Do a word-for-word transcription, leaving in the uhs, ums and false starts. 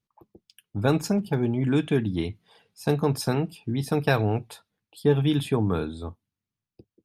vingt-cinq avenue Letellier, cinquante-cinq, huit cent quarante, Thierville-sur-Meuse